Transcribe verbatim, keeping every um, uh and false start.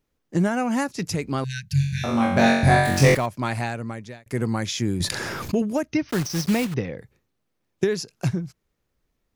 And I don't have to take my laptop out of my backpack, take off my hat or my jacket or my shoes. Well, what difference is made there? There's